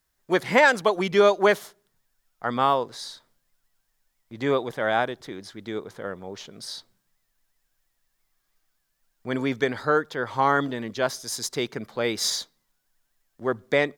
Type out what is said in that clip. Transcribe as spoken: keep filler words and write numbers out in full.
with hands, but we do it with our mouths. We do it with our attitudes. We do it with our emotions. When we've been hurt or harmed and injustice has taken place, we're bent